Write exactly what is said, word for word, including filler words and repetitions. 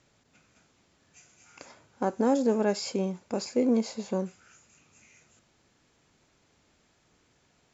однажды в россии последний сезон